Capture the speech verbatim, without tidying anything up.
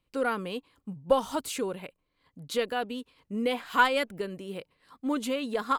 Restaurant میں بہت شور ہے، جگہ بھی نہایت گندی ہے۔ مجھے یہاں